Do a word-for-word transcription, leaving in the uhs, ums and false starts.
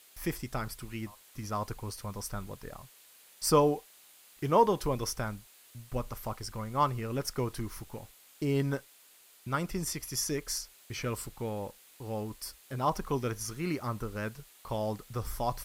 fifty times to read these articles to understand what they are. So, in order to understand what the fuck is going on here, let's go to Foucault. In nineteen sixty-six, Michel Foucault wrote an article that is really underread called The Thought